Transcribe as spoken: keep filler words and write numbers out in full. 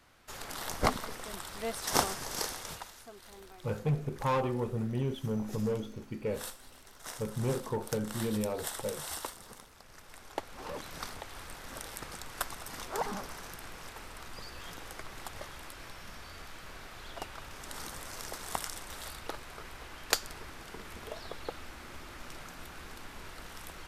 Rest for some time. I think the party was an amusement for most of the guests, but Mirko felt really out of place.